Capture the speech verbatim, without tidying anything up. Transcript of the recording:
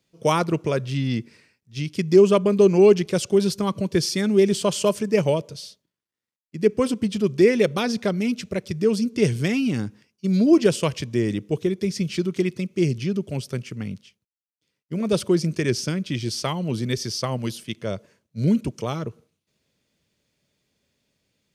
quádrupla de, de que Deus o abandonou, de que as coisas estão acontecendo e ele só sofre derrotas. E depois o pedido dele é basicamente para que Deus intervenha e mude a sorte dele, porque ele tem sentido que ele tem perdido constantemente. E uma das coisas interessantes de Salmos, e nesse Salmo isso fica muito claro,